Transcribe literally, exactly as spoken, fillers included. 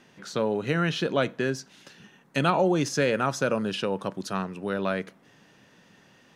So hearing shit like this, and I always say, and I've said on this show a couple times, where like